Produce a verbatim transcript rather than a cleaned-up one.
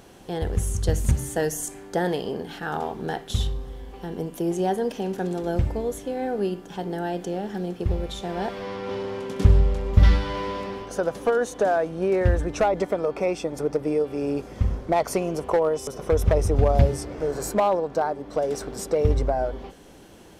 And it was just so stunning how much um, enthusiasm came from the locals here. We had no idea how many people would show up. So the first uh, years, we tried different locations with the V O V. Maxine's, of course, was the first place it was. It was a small little divey place with a stage about